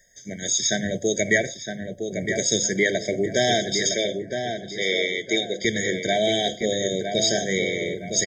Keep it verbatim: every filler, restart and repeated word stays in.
Bueno, eso ya no lo puedo cambiar, eso ya no lo puedo cambiar. Eso sería la facultad, sería la facultad. Eh, tengo cuestiones del trabajo, cosas de cosas